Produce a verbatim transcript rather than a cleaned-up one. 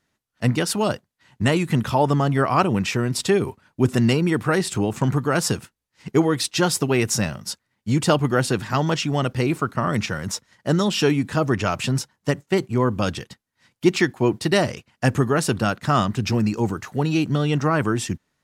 And guess what? Now you can call them on your auto insurance too with the Name Your Price tool from Progressive. It works just the way it sounds. You tell Progressive how much you want to pay for car insurance, and they'll show you coverage options that fit your budget. Get your quote today at Progressive dot com to join the over twenty-eight million drivers who